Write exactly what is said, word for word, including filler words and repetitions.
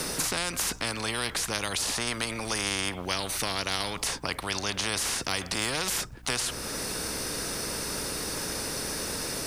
sense and lyrics that are seemingly well thought out, like religious ideas. This